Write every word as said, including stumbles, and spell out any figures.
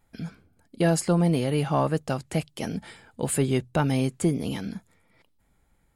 Jag slår mig ner i havet av tecken och fördjupar mig i tidningen.